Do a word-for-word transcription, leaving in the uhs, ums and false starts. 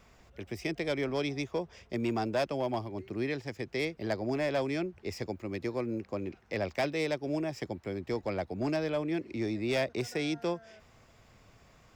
El presidente Gabriel Boric dijo, en mi mandato vamos a construir el C F T en la comuna de La Unión, eh, se comprometió con, con el, el alcalde de la comuna, se comprometió con la comuna de La Unión y hoy día ese hito